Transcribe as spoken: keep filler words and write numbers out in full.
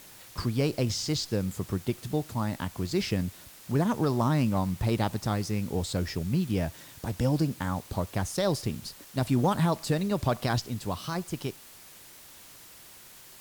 Create a system for predictable client acquisition without relying on paid advertising or social media by building out podcast sales teams. Now, if you want help turning your podcast into a high-ticket